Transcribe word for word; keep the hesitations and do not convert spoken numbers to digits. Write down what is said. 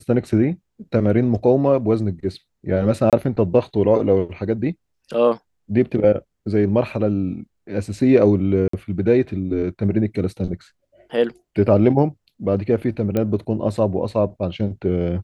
الكاليستانكس دي تمارين مقاومه بوزن الجسم. يعني مثلا عارف انت الضغط والعقله والحاجات دي، اه. دي بتبقى زي المرحله الاساسيه او ال- في بدايه التمرين الكاليستانكس. حلو. تتعلمهم، بعد كده في تمرينات بتكون اصعب واصعب عشان ت...